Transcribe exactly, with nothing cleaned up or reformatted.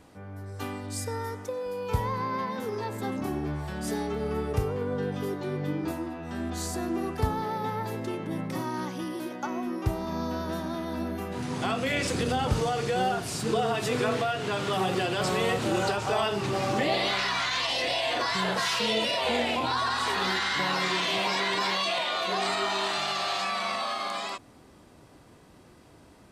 Setialah Fatmu seluruh hidupmu, semoga diberkahi Allah. Kami segenap keluarga Mbah Haji Kapan dan Mbah Haja Dasmi mengucapkan